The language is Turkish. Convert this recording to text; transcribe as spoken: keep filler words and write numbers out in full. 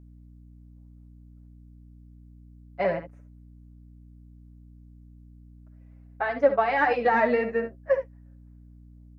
Evet. Bence bayağı ilerledin.